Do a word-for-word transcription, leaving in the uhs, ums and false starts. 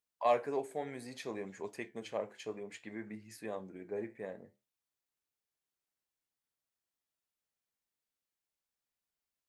Arkada o fon müziği çalıyormuş, o tekno şarkı çalıyormuş gibi bir his uyandırıyor. Garip yani.